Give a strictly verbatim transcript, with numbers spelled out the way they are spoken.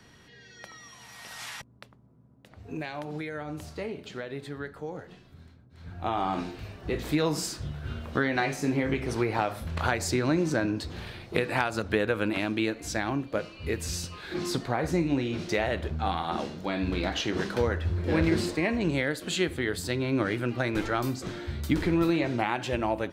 Now we are on stage, ready to record. Um, it feels very nice in here because we have high ceilings and it has a bit of an ambient sound, but it's surprisingly dead uh, when we actually record. When you're standing here, especially if you're singing or even playing the drums, you can really imagine all the